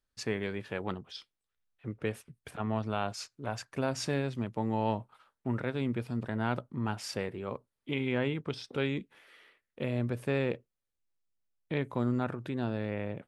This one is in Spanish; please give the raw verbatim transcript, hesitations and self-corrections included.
Así que dije, bueno, pues empe- empezamos las, las clases, me pongo un reto y empiezo a entrenar más serio. Y ahí pues estoy, eh, empecé eh, con una rutina